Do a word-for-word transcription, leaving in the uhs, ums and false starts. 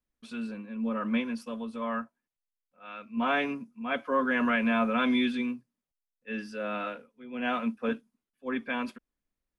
and, and what our maintenance levels are. Uh, mine, my program right now that I'm using is uh, we went out and put forty pounds per